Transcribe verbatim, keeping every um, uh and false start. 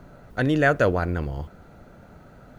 อันนี้แล้วแต่วันนะหมอ